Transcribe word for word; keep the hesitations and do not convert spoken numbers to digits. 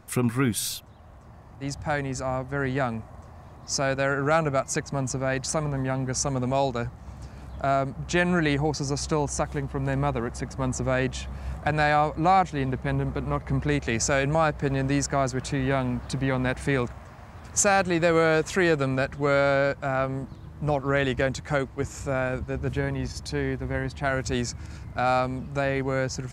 from Roos. These ponies are very young, so they're around about six months of age, some of them younger, some of them older. Um, generally, horses are still suckling from their mother at six months of age, and they are largely independent, but not completely. So in my opinion, these guys were too young to be on that field. Sadly, there were three of them that were um, not really going to cope with uh, the, the journeys to the various charities. Um, they were sort of